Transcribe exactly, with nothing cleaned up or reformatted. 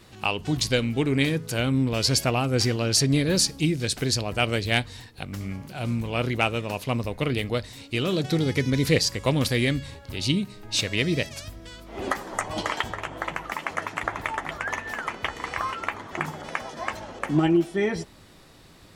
al Puig d'en Boronet amb les estelades i les senyeres i després a la tarda ja amb, amb l'arribada de la Flama del Correllengua i la lectura d'aquest manifest que, com us dèiem, llegí Xavier Miret. Manifest